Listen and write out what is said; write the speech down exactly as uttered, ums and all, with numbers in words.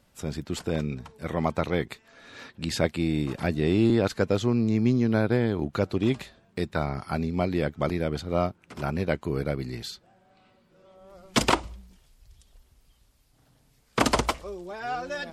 zen zituzten erromatarrek gizaki haiei askatasun niminuna ere ukaturik eta animaliak balira bezala lanerako erabiliz.